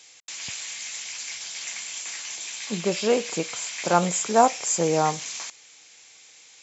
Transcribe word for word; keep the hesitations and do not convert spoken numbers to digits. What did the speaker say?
джетикс трансляция